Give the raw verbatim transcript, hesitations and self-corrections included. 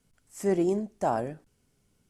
förintar